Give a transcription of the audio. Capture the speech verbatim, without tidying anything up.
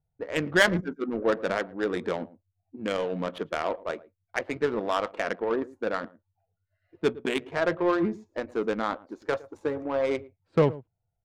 and Grammys is an award that I really don't know much about. Like, I think there's a lot of categories that aren't the big categories, and so they're not discussed the same way. So